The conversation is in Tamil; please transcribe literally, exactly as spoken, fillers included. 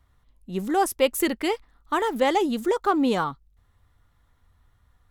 இவ்ளோ ஸ்பெக்ஸ் இருக்கு, ஆனா விலை இவ்ளோ கம்மியா?